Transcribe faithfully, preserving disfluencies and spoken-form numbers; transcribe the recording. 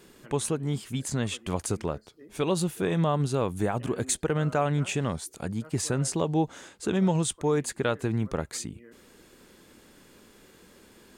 Posledních víc než dvacet let. Filozofii mám za v jádru experimentální činnost a díky SenseLabu se mi mohl spojit s kreativní praxí.